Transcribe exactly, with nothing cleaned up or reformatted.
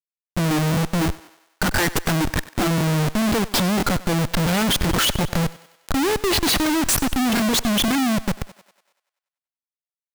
какая-то там долги какая-то, да, чтобы что-то. Ну, если человек с такими радостными желаниями